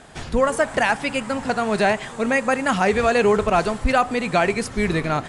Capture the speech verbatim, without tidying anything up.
थोड़ा सा ट्रैफिक एकदम खत्म हो जाए और मैं एक बारी ना हाईवे वाले रोड पर आ जाऊँ, फिर आप मेरी गाड़ी की स्पीड देखना।